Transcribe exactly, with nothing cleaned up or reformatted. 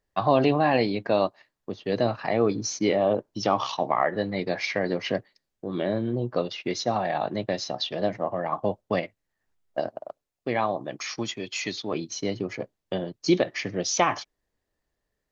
然后另外的一个，我觉得还有一些比较好玩儿的那个事儿，就是我们那个学校呀，那个小学的时候，然后会，呃，会让我们出去去做一些，就是，呃，基本是是夏天。